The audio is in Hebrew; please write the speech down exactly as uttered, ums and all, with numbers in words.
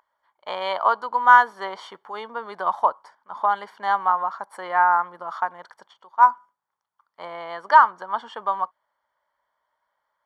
עוד דוגמה זה שיפועים במדרכות, נכון? לפני המעבר חצייה המדרכה נהיית קצת שטוחה, אז גם זה משהו שבמקום